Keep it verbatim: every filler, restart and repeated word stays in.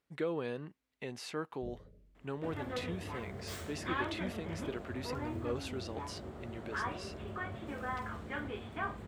go in and circle no more than two things, basically the two things that are producing the most results in your business.